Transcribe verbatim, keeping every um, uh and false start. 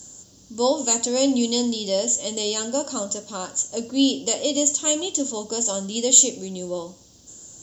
Both veteran union leaders and their younger counterparts agreed that it is timely to focus on leadership renewal.